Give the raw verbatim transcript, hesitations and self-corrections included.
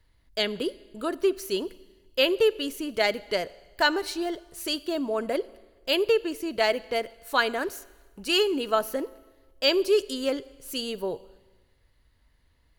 MD Gurdeep Singh, NTPC director commercial సికె Mondal, NTPC director finance J Nivasan, MGEL CEO